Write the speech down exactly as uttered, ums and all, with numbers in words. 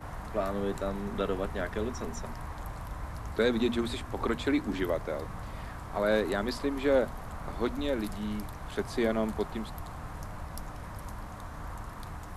plánuji tam darovat nějaké licence. To je vidět, že už jsi pokročilý uživatel. Ale já myslím, že hodně lidí přeci jenom pod tím